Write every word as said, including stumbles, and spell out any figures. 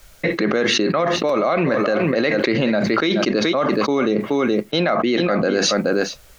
Elektribörsi Nord Pool andmetel elektrihinnad kõikides Nord Pooli hinnapiirkondades